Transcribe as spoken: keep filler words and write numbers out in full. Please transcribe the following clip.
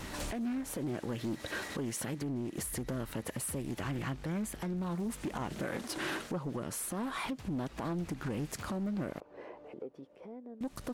أنا سناء وهيب، ويسعدني استضافة السيد علي عباس المعروف بألبرت، وهو صاحب مطعم The Great Commoner الذي كان نقطة